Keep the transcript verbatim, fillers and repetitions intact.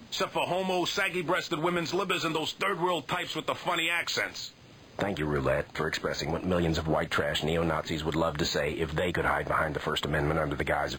Except for homo, saggy-breasted women's libbers and those third-world types with the funny accents. Thank you, Roulette, for expressing what millions of white trash neo-Nazis would love to say if they could hide behind the First Amendment under the guise of